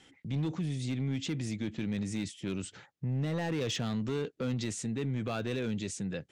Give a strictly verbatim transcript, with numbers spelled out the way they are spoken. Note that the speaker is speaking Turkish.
bin dokuz yüz yirmi üçe bizi götürmenizi istiyoruz. Neler yaşandı öncesinde, mübadele öncesinde?